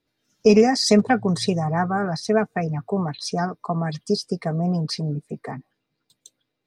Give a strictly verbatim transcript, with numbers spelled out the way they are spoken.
Ella sempre considerava la seva feina comercial com a artísticament insignificant.